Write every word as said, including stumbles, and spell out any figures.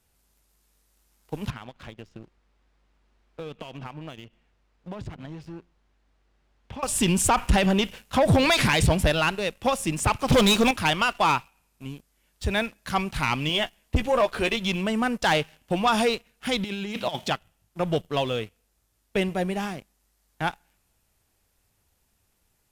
ผมถามว่าใครจะซื้อเออตอบคำถามผมหน่อยดิบริษัทไหนจะซื้อเพราะสินทรัพย์ไทยพาณิชย์เขาคงไม่ขายสองแสนล้านด้วยเพราะสินทรัพย์ก็เท่านี้เขาต้องขายมากกว่านี้ฉะนั้นคำถามนี้ที่พวกเราเคยได้ยินไม่มั่นใจผมว่าให้ให้ดีลีทออกจากระบบเราเลยเป็นไปไม่ได้นะ